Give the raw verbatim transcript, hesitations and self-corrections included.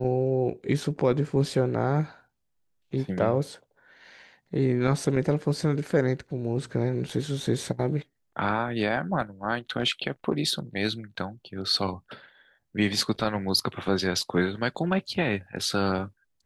o- isso pode funcionar e tal. Sim. E nossa mente ela funciona diferente com música, né? Não sei se você sabe. Ah, e é, mano. Ah, então acho que é por isso mesmo, então, que eu só vivo escutando música pra fazer as coisas. Mas como é que é essa